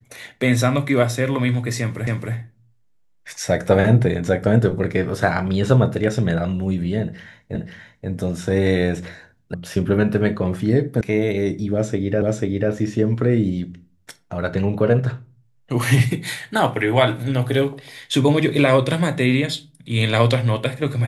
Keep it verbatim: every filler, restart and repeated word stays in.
pensando que iba a ser lo mismo que siempre, siempre. Exactamente, exactamente, porque, o sea, a mí esa materia se me da muy bien. En- Entonces, simplemente me confié, pensé que iba a seguir, iba a seguir así siempre y ahora tengo un cuarenta. Uy, no, pero igual, no creo, supongo yo, en las otras materias y en las otras notas creo que me